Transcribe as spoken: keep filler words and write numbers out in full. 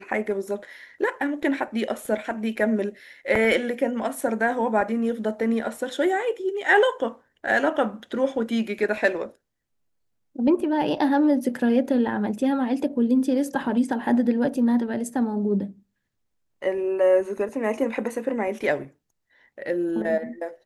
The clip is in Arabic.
حاجة بالظبط. لا، ممكن حد يأثر حد يكمل. آه، اللي كان مؤثر ده هو بعدين يفضل تاني يأثر شوية عادي، يعني علاقة علاقة بتروح وتيجي كده حلوة. طب انتي بقى ايه اهم الذكريات اللي عملتيها مع عيلتك واللي انتي لسه حريصة لحد دلوقتي انها تبقى لسه موجودة؟ الذكريات مع عيلتي، انا بحب اسافر مع عيلتي قوي. ال- اه.